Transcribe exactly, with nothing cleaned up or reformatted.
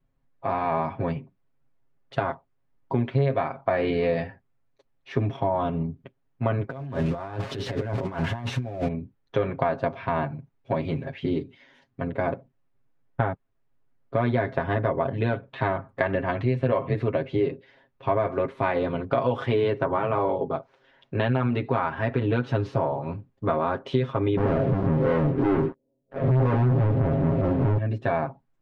อ่าห่วยจากกรุงเทพอะไปชุมพรมันก็เหมือนว่าจะใช้เวลาประมาณห้าชั่วโมงจนกว่าจะผ่านหัวหินอะพี่มันก็ครับก็อยากจะให้แบบว่าเลือกทางการเดินทางที่สะดวกที่สุดอะพี่เพราะแบบรถไฟอะมันก็โอเคแต่ว่าเราแบบแนะนำดีกว่าให้เป็นเลือกชั้นสองแบบว่าที่เขามีแบบนั่นที่จะ